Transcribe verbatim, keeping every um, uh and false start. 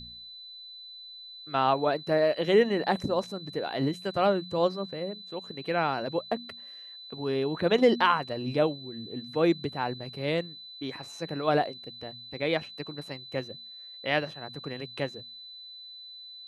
ما هو انت غير ان الاكل اصلا بتبقى لسه طالع طازه، فاهم، سخن كده على بقك. و... وكمان القعده، الجو، ال- الفايب بتاع المكان بيحسسك اللي هو لا، انت انت انت جاي عشان تاكل مثلا كذا، قاعد عشان هتاكل هناك كذا.